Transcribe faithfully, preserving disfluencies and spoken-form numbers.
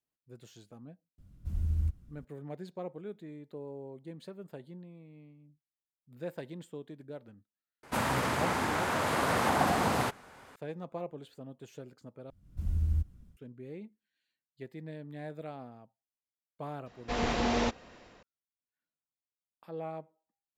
Δεν το συζητάμε. Με προβληματίζει πάρα πολύ ότι το Game επτά θα γίνει... δεν θα γίνει στο τι ντι Garden. Θα έδινα πάρα πολλές πιθανότητες στους Celtics να περάσουν στο N B A, γιατί είναι μια έδρα πάρα πολύ. Αλλά